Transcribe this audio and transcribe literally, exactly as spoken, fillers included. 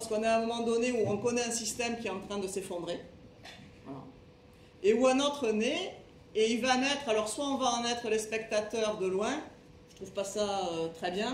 Parce qu'on est à un moment donné où on connaît un système qui est en train de s'effondrer. Voilà. Et où un autre naît, et il va naître, alors soit on va en être les spectateurs de loin, je trouve pas ça euh, très bien,